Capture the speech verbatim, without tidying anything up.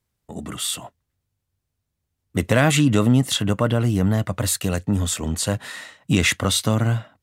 u brusu. Vitráží dovnitř dopadaly jemné paprsky letního slunce, jež prostor